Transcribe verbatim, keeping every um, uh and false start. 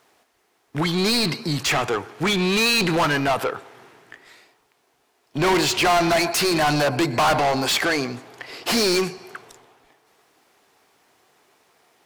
We need each other. We need one another. Notice John nineteen on the big Bible on the screen. He